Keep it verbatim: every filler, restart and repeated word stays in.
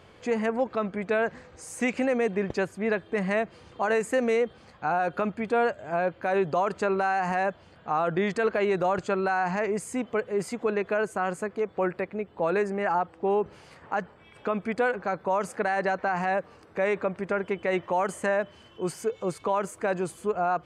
जो है वो कंप्यूटर सीखने में दिलचस्पी रखते हैं। और ऐसे में कंप्यूटर का दौर चल रहा है, डिजिटल का ये दौर चल रहा है, इसी पर इसी को लेकर सहरसा के पॉलिटेक्निक कॉलेज में आपको कंप्यूटर का कोर्स कराया जाता है। कई कंप्यूटर के कई कोर्स है, उस उस कोर्स का जो आप